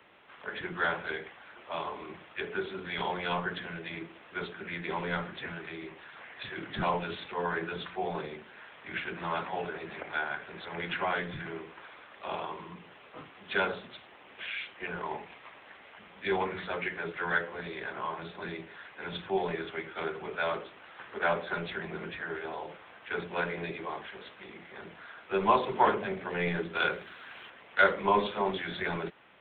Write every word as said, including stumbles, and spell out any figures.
are too graphic. Um, if this is the only opportunity, this could be the only opportunity to tell this story this fully, you should not hold anything back. And so we try to um, just, you know, deal with the subject as directly and honestly and as fully as we could without without censoring the material, just letting the Evoxia speak. And the most important thing for me is that at most films you see on the